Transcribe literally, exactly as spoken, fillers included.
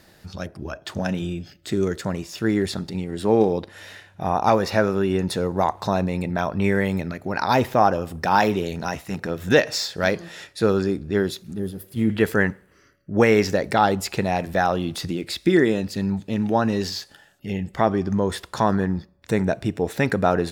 like what, twenty-two or twenty-three or something years old, uh, I was heavily into rock climbing and mountaineering. And like when I thought of guiding, I think of this, right? Mm-hmm. So the, there's there's a few different ways that guides can add value to the experience. And, and one is, and probably the most common thing that people think about is